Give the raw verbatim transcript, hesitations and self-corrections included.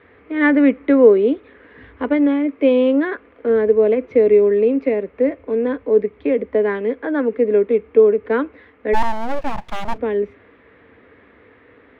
ഞാനത് വിട്ടുപോയി. അപ്പോൾ എന്തായാലും തേങ്ങ അതുപോലെ ചെറിയ ഉള്ളിയും ചേർത്ത് ഒന്ന് ഒതുക്കി എടുത്തതാണ്. അത് നമുക്ക് ഇതിലോട്ട് ഇട്ട് കൊടുക്കാം. വെള്ളം പൾസ്